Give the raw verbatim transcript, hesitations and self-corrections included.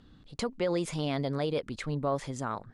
He took Billy's hand and laid it between both his own.